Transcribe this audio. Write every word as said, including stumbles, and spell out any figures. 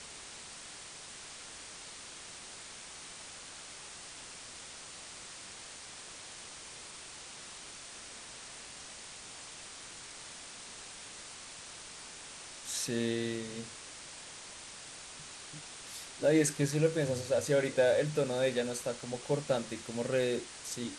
Sí. No, y es que si lo piensas, o sea, si ahorita el tono de ella no está como cortante y como re, sí,